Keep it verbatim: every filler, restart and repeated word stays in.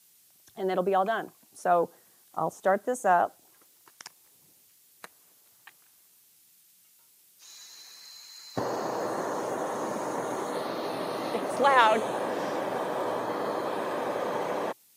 and it'll be all done. So I'll start this up. It's loud.